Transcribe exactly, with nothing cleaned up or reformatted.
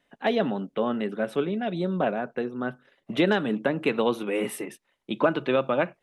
Hay a montones, gasolina bien barata, es más, lléname el tanque dos veces. ¿Y cuánto te va a pagar?